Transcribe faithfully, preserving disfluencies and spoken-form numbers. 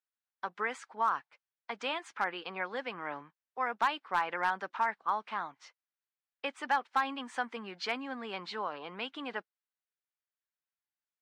A brisk walk, a dance party in your living room, or a bike ride around the park all count. It's about finding something you genuinely enjoy and making it a